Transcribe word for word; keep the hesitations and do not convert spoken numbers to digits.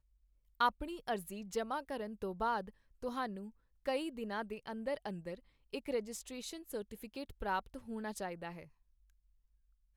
ਆਪਣੀ ਅਰਜ਼ੀ ਜਮ੍ਹਾਂ ਕਰਨ ਤੋਂ ਬਾਅਦ, ਤੁਹਾਨੂੰ ਕਈ ਦਿਨਾਂ ਦੇ ਅੰਦਰ ਅੰਦਰ ਇੱਕ ਰਜਿਸਟ੍ਰੇਸ਼ਨ ਸਰਟੀਫਿਕੇਟ ਪ੍ਰਾਪਤ ਹੋਣਾ ਚਾਹੀਦਾ ਹੈ।